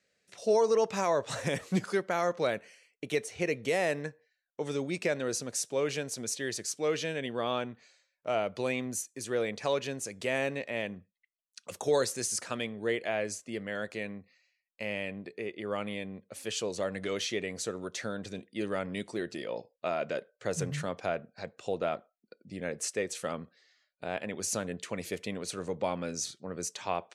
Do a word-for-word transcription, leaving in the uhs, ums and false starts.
Poor little power plant, nuclear power plant. It gets hit again over the weekend. There was some explosion, some mysterious explosion, and Iran uh, blames Israeli intelligence again. And of course, this is coming right as the American and Iranian officials are negotiating sort of return to the Iran nuclear deal uh, that President mm-hmm. Trump had had pulled out the United States from. Uh, and it was signed in twenty fifteen. It was sort of Obama's, one of his top